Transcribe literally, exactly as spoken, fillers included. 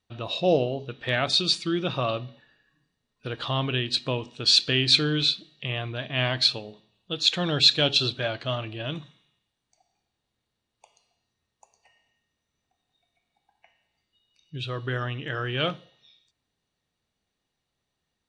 the hole that passes through the hub that accommodates both the spacers and the axle. Let's turn our sketches back on again. Here's our bearing area.